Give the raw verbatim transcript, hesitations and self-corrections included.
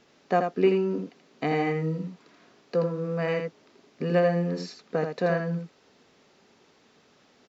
doubling and Dumoulin pattern